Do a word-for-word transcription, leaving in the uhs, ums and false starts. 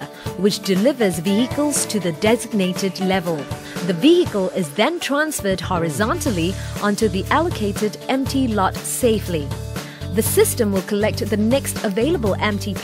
which delivers vehicles to the designated level. The vehicle is then transferred horizontally onto the allocated empty lot safely. The system will collect the next available empty